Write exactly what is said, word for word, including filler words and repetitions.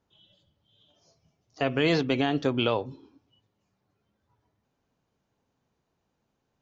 A breeze began to blow.